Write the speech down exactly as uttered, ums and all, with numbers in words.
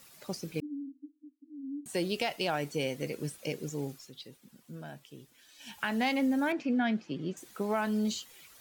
possibly. So you get the idea that it was it was all sort of murky. And then in the nineteen nineties, grunge